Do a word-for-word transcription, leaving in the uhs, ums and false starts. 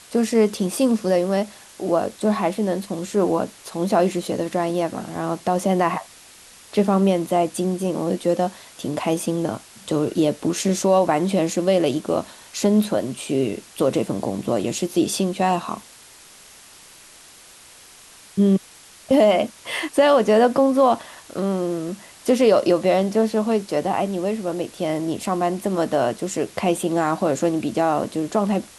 就是挺幸福的，因为我就还是能从事我从小一直学的专业嘛，然后到现在还这方面在精进，我就觉得挺开心的。就也不是说完全是为了一个生存去做这份工作，也是自己兴趣爱好。嗯，对，所以我觉得工作，嗯，就是有有别人就是会觉得，哎，你为什么每天你上班这么的，就是开心啊，或者说你比较就是状态